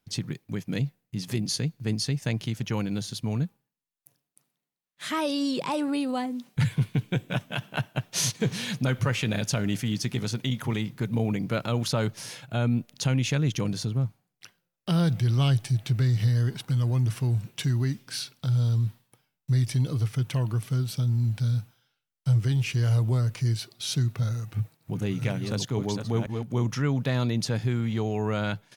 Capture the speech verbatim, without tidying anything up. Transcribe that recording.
with me is Vincy. Vincy, thank you for joining us this morning. Hi, everyone. No pressure now, Tony, for you to give us an equally good morning. But also, um, Tony Shelley's joined us as well. Uh, delighted to be here. It's been a wonderful two weeks um, meeting other photographers, and uh, and Vincy, her work is superb. Well, there you go. Uh, so that's good. We'll, we'll, we'll, we'll drill down into who your uh,